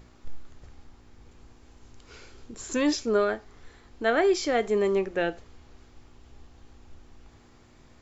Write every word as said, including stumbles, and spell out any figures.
смешно давай еще один анекдот